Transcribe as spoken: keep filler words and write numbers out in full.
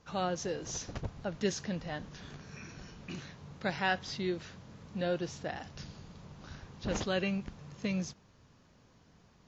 causes of discontent. Perhaps you've noticed that. Just letting things